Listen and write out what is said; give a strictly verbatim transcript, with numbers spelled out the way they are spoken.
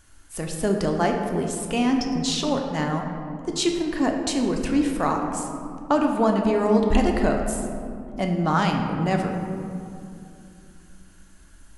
They're so delightfully scant and short now that you can cut two or three frocks out of one of your old petticoats, and mine were never